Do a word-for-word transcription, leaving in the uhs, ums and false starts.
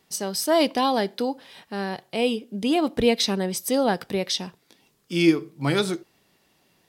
savu seju tā, lai tu uh, ej Dieva priekšā, nevis cilvēku priekšā. И мое